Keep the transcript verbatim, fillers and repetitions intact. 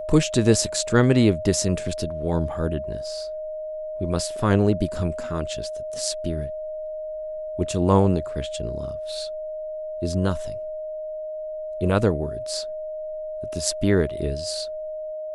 Pushed to this extremity of disinterested warm-heartedness, we must finally become conscious that the Spirit, which alone the Christian loves, is nothing. In other words, that the Spirit is